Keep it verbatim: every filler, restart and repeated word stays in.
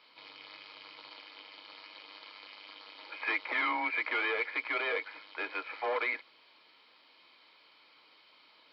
C Q, Security X, Security X. This is forty.